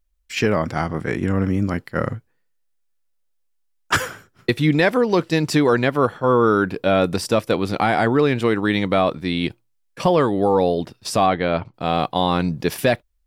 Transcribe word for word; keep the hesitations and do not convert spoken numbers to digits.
shit on top of it. You know what I mean? Like, uh, if you never looked into or never heard uh, the stuff that was, I, I really enjoyed reading about the Color World saga uh, on Defect